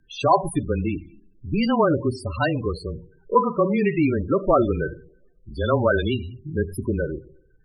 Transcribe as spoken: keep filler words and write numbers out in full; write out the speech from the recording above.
Shop సిబ్బంది బీదవాళ్లకు సహాయం కోసం ఒక కమ్యూనిటీ ఈవెంట్లో పాల్గొన్నారు. జనం వాళ్ళని మెచ్చుకున్నారు.